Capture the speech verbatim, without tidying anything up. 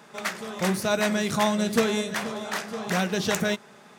کوثر میخانه تویی، گردش پی